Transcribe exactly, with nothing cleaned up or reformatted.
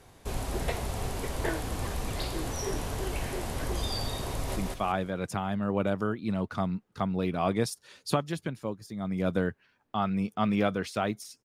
think five at a time or whatever, you know, come come late August. So I've just been focusing on the other on the on the other sites